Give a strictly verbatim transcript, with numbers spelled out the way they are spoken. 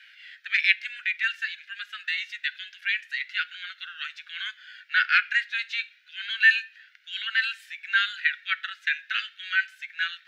তবে এটি মু ডিটেলস ইনফরমেশন দেইছি দেখন্তু फ्रेंड्स এটি আপনাদের রয়েছে কোন না অ্যাড্রেস রয়েছে colonel colonel signal headquarter central command signal